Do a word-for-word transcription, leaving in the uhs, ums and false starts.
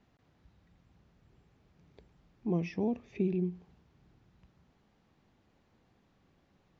мажор фильм